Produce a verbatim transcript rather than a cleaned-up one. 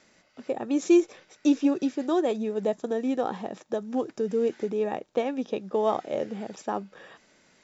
okay I mean since if you if you know that you will definitely not have the mood to do it today right then we can go out and have some